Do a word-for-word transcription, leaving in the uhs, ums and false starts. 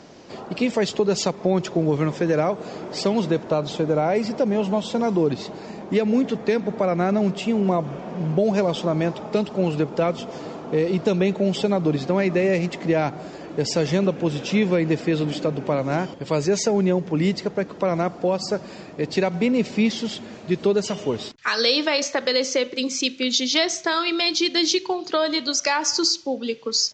E quem faz toda essa ponte com o governo federal são os deputados federais e também os nossos senadores. E há muito tempo o Paraná não tinha uma, um bom relacionamento tanto com os deputados eh, e também com os senadores. Então a ideia é a gente criar essa agenda positiva em defesa do Estado do Paraná, é fazer essa união política para que o Paraná possa é, tirar benefícios de toda essa força. A lei vai estabelecer princípios de gestão e medidas de controle dos gastos públicos.